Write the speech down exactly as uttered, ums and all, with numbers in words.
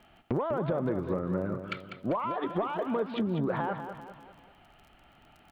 Why don't y'all niggas learn, man? Why, why must you have